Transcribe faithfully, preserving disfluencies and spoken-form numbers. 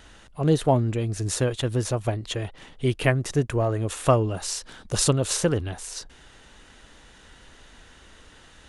On his wanderings in search of his adventure, he came to the dwelling of Pholus, the son of Silenus.